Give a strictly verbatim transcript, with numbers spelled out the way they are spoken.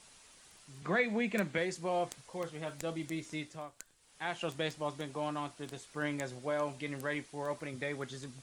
Great weekend of baseball. Of course, we have W B C talk. Astros baseball has been going on through the spring as well, getting ready for opening day, which is